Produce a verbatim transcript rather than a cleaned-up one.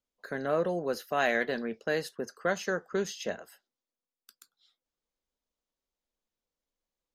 Kernodle was fired and replaced with Crusher Khrushchev.